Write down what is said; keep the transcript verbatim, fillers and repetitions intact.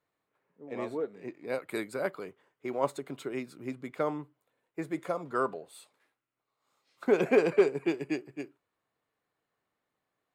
Why and wouldn't he? he? Yeah, exactly. He wants to control. He's he's become he's become Goebbels.